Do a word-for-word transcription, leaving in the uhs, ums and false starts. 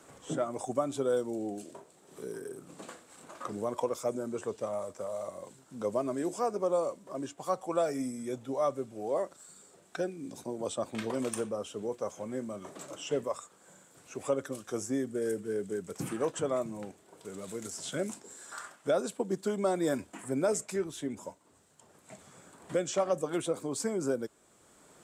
שהמכוון שלהם הוא, כמובן כל אחד מהם יש לו את הגוון המיוחד, אבל המשפחה כולה היא ידועה וברורה. כן, אנחנו, מה שאנחנו מדברים את זה בשבועות האחרונים, על השבח, שהוא חלק מרכזי בתפילות שלנו, בעבודת השם. ואז יש פה ביטוי מעניין, ונזכיר שמך. בין שאר הדברים שאנחנו עושים זה